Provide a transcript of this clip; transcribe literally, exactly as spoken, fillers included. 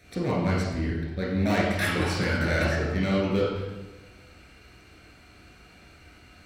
Talk about Mike's beard. Like, Mike looks fantastic. You know, the